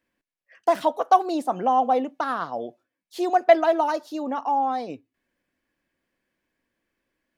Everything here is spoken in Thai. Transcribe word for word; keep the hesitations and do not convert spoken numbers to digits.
แต่เขาก็ต้องมีสำรองไว้หรือเปล่า คิวมันเป็นร้อย ๆ คิวนะออย